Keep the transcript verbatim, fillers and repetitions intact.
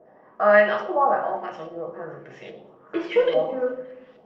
Uh, and after a while, like all my songs will kind of look the same. It's true, it's true.